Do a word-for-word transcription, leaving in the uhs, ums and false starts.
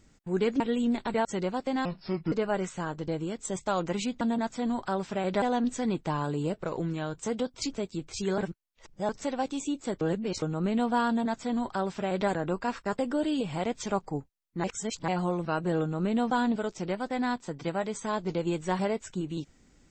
Hudební Berlín a roce devatenáct set devadesát devět se stal držitelem na cenu Alfreda Nobela cen Itálie pro umělce do třiceti tří let. V roce dva tisíce byl nominován na cenu Alfreda Radoka v kategorii Herec roku. Na Holva byl nominován v roce devatenáct set devadesát devět za herecký výkon.